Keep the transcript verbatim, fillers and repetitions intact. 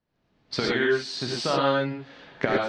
So here's his son, God's